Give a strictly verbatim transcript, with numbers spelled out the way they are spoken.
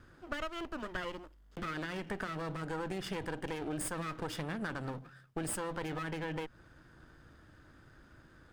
വരവേൽപ്പുമുണ്ടായിരുന്നു. പാലായത്തുകാവ് ഭഗവതി ക്ഷേത്രത്തിലെ ഉത്സവാഘോഷങ്ങൾ നടന്നു. ഉത്സവ പരിപാടികളുടെ